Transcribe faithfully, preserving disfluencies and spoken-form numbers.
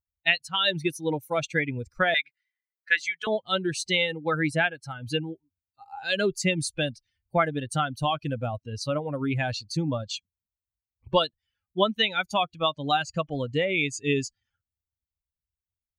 at times gets a little frustrating with Craig because you don't understand where he's at at times. And I know Tim spent quite a bit of time talking about this, so I don't want to rehash it too much. But one thing I've talked about the last couple of days is